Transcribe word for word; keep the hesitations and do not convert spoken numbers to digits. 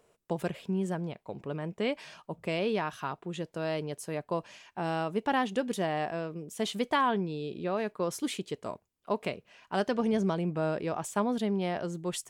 povrchní za mě komplimenty. OK, já chápu, že to je něco jako uh, vypadáš dobře, uh, seš vitální, jo, jako sluší ti to. OK, ale to je bohyně s malým B, jo, a samozřejmě zbožství